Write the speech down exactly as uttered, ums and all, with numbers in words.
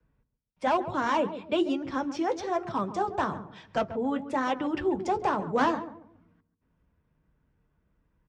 เจ้าควายได้ยินคำเชื้อเชิญของเจ้าเต่าก็พูดจาดูถูกเจ้าเต่าว่า